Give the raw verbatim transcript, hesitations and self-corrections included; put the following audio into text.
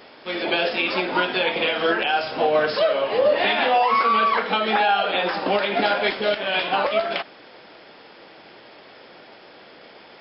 The best eighteenth birthday I could ever ask for, so thank you all so much for coming out and supporting Cafe Coda and helping the